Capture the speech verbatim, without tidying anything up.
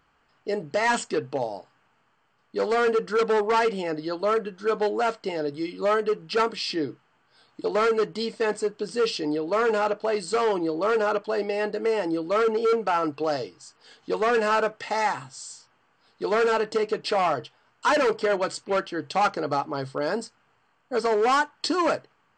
In basketball, you learn to dribble right-handed. You learn to dribble left-handed. You learn to jump shoot. You learn the defensive position. You learn how to play zone. You learn how to play man-to-man. You learn the inbound plays. You learn how to pass. You learn how to take a charge. I don't care what sport you're talking about, my friends. There's a lot to it.